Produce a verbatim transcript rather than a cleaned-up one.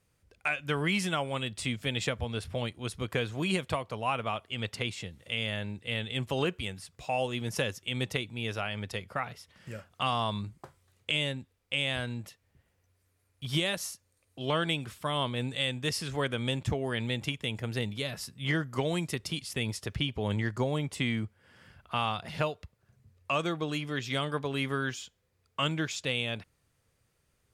I, the reason I wanted to finish up on this point was because we have talked a lot about imitation, and and in Philippians, Paul even says, "Imitate me as I imitate Christ." Yeah. Um, and and yes, learning from, and and this is where the mentor and mentee thing comes in. Yes, you're going to teach things to people, and you're going to uh, help other believers, younger believers, understand